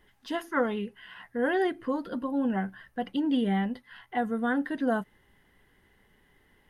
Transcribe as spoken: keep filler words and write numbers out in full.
Jeffrey really pulled a boner, but in the end, everyone could love him.